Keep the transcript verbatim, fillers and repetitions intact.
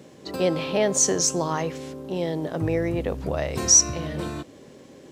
enhances life in a myriad of ways. And